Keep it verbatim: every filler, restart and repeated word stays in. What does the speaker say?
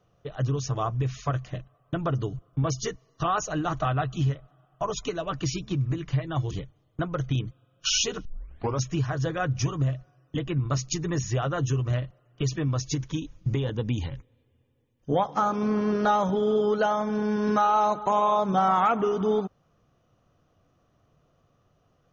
अजर सवाब में फर्क है। नंबर दो, मस्जिद खास अल्लाह ताला की है और उसके अलावा किसी की मिल्क है ना हो है। नंबर तीन, शिर्क परस्ती हर जगह जुर्म है, लेकिन मस्जिद में ज्यादा जुर्म है कि इसमें मस्जिद की बेअदबी है। वअन्नहु लम्मा क़ाम अब्दु